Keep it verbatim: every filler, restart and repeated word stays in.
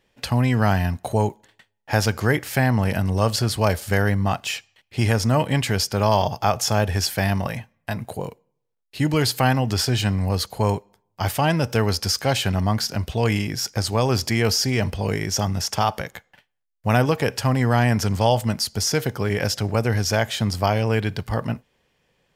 Tony Ryan, quote, has a great family and loves his wife very much. He has no interest at all outside his family, end quote. Hubler's final decision was, quote, I find that there was discussion amongst employees as well as D O C employees on this topic. When I look at Tony Ryan's involvement specifically as to whether his actions violated department